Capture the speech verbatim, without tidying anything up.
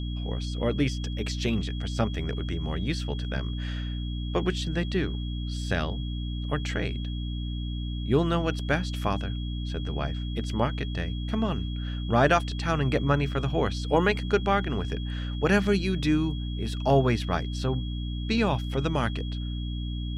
horse, or at least exchange it for something that would be more useful to them. But which should they do? Sell or trade? "You'll know what's best, father," said the wife. "It's market day. Come on, ride off to town and get money for the horse, or make a good bargain with it. Whatever you do is always right, so be off for the market."